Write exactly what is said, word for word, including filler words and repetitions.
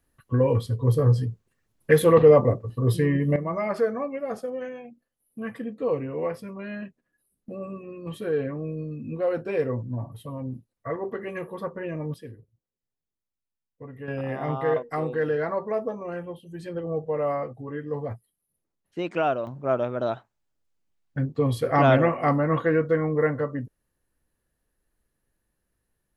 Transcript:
closet, cosas así. Eso es lo que da plata. Pero si me mandan a hacer, no, mira, hazme un escritorio o hazme un, no sé, un, un gavetero. No, son algo pequeño, cosas pequeñas no me sirven. Porque Ah, aunque, ok. aunque le gano plata, no es lo suficiente como para cubrir los gastos. Sí, claro, claro, es verdad. Entonces, a menos, Claro. a menos que yo tenga un gran capital